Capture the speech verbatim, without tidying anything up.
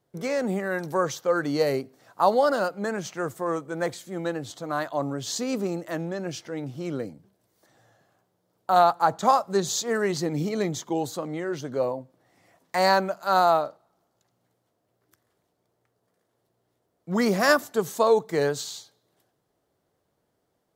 Again here in verse thirty-eight, I want to minister for the next few minutes tonight on receiving and ministering healing. Uh, I taught this series in healing school some years ago, and uh, we have to focus